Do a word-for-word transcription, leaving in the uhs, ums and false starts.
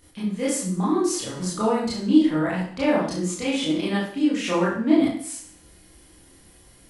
and this monster was going to meet her at Darrelton Station in a few short minutes.